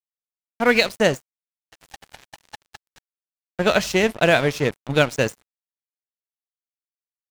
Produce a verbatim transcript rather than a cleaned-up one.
How do I get upstairs? I got a shiv? I don't have a shiv. I'm going upstairs.